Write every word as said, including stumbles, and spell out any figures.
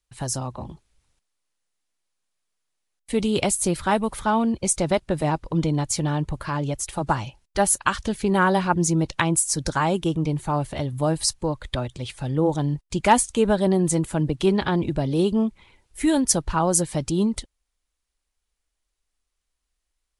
Versorgung. Für die S C Freiburg Frauen ist der Wettbewerb um den nationalen Pokal jetzt vorbei. Das Achtelfinale haben sie mit eins zu drei gegen den VfL Wolfsburg deutlich verloren. Die Gastgeberinnen sind von Beginn an überlegen, führen zur Pause verdient